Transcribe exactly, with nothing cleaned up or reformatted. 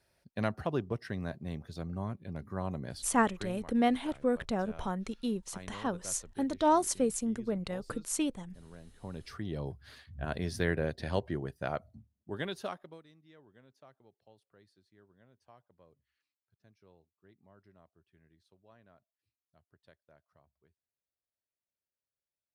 and I'm probably butchering that name because I'm not an agronomist. Saturday, the men had worked out upon the eaves of the house, and the dolls facing the window could see them. And Rancona Trio uh, is there to, to help you with that. We're going to talk about India. We're going to talk about pulse prices here. We're going to talk about potential great margin opportunities. So why not uh, protect that crop with